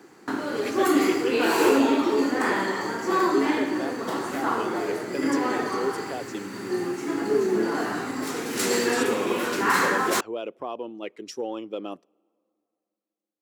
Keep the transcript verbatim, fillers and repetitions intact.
Who had a problem like controlling the amount